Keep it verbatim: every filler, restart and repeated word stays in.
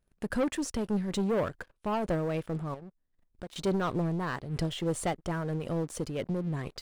The coach was taking her to York, farther away from home, but she did not learn that until she was set down in the old city at midnight.